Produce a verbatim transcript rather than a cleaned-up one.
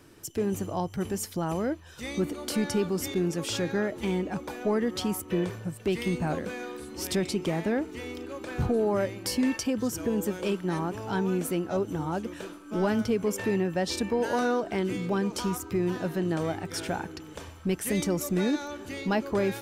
Spoons of all-purpose flour with two tablespoons of sugar and a quarter teaspoon of baking powder. Stir together. Pour two tablespoons of eggnog, I'm using oat nog, one tablespoon of vegetable oil, and one teaspoon of vanilla extract. Mix until smooth. Microwave